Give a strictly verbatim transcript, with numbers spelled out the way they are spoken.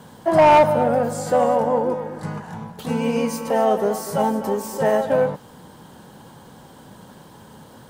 I love her so. Please tell the sun to set her.